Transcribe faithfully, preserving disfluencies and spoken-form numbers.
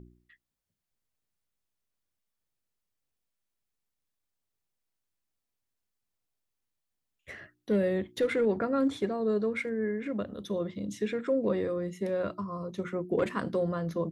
对，就是我刚刚提到的都是日本的作品，其实中国也有一些啊、就是国产动漫作